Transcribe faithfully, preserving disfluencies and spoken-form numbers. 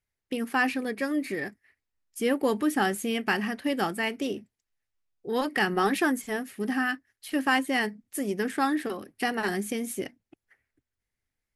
并发生了争执，结果不小心把他推倒在地。我赶忙上前扶他，却发现自己的双手沾满了鲜血。